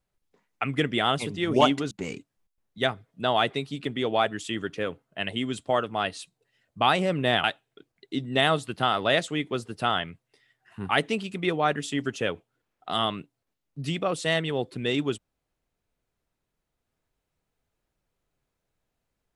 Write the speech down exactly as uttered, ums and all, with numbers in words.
I'm going to be honest and with you. He was big. Yeah, no, I think he can be a wide receiver too. And he was part of my buy him now. I, it, now's the time. Last week was the time. Hmm. I think he can be a wide receiver too. Um, Deebo Samuel to me was